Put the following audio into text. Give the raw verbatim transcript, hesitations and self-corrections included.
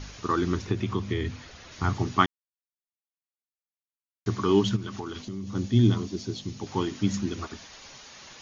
problema estético que acompaña, se produce en la población infantil, a veces es un poco difícil de manejar.